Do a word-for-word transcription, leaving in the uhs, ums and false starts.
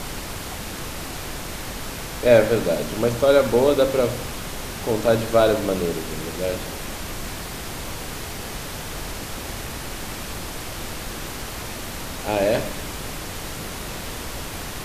É verdade. Uma história boa dá pra contar de várias maneiras, é verdade? Ah, é?